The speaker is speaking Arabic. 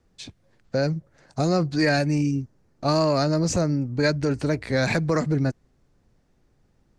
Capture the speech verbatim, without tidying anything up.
فاهم. انا ب- يعني اه انا مثلا بجد قلت لك احب اروح بالمزاج.